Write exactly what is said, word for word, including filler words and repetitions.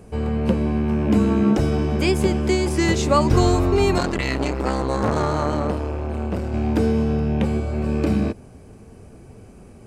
Десять тысяч волков мимо древних холмов.